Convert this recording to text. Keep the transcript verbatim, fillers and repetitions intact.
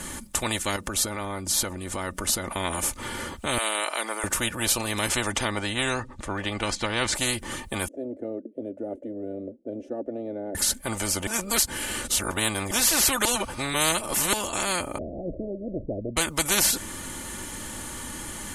twenty-five percent on, seventy-five percent off. Uh, another tweet recently, my favorite time of the year for reading Dostoevsky, in a thin coat, in a drafty room, then sharpening an axe, and visiting this Serbian, and this is sort of, uh, uh, but, but this,